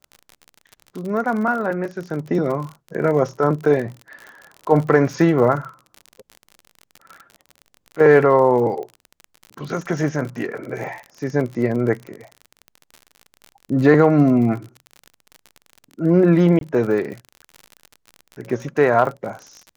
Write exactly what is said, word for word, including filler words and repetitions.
pues no era mala en ese sentido, era bastante comprensiva, pero pues es que sí se entiende, sí se entiende que llega un, un límite de, de que sí te hartas